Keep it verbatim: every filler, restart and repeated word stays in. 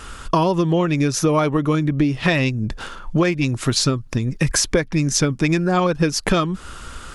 all the morning as though I were going to be hanged, waiting for something, expecting something, and now it has come.